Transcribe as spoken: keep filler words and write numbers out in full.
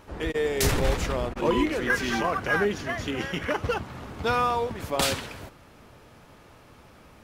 Hey, Voltron. Oh, you guys are fucked. I'm H V T. No, we'll be fine.